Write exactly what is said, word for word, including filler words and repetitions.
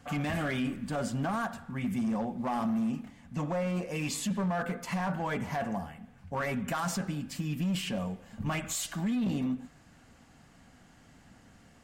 documentary does not reveal Romney the way a supermarket tabloid headline or a gossipy T V show might scream